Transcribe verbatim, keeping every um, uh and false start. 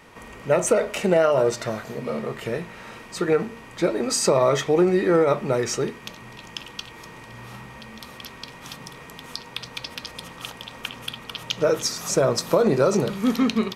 That's that canal I was talking about, okay? So we're going to gently massage, holding the ear up nicely. That sounds funny, doesn't it?